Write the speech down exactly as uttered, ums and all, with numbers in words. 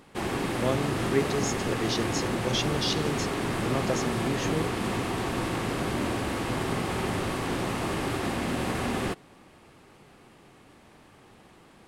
One, fridges, televisions, and washing machines are not as unusual.